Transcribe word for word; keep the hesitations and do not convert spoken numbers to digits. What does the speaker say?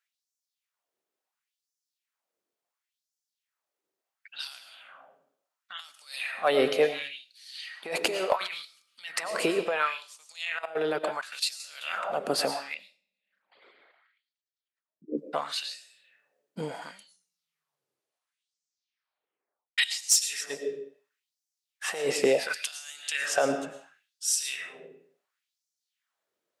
Claro. Ah, pues. Oye, qué bien. Yo es que, oye, me tengo que ir, pero fue muy agradable la conversación, de verdad. La pasé muy bien. Entonces. Ujú. Sí, sí. Sí, sí, eso está interesante. Sí.